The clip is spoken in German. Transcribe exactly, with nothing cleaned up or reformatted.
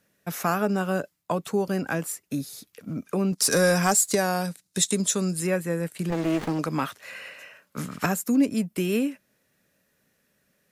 erfahrenere Autorin als ich und äh, hast ja bestimmt schon sehr, sehr, sehr viele Lesungen gemacht. Hast du eine Idee,